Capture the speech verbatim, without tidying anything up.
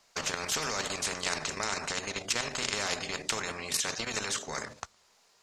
non solo agli insegnanti ma anche ai dirigenti e ai direttori amministrativi delle scuole.